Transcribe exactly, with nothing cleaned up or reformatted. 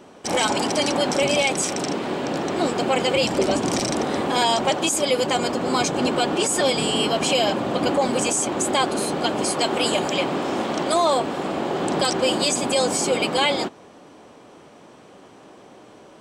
Храмы никто не будет проверять. Ну, до поры до времени, возможно. Подписывали вы там эту бумажку, не подписывали, и вообще по какому вы здесь статусу, как вы сюда приехали. Но, как бы, если делать все легально,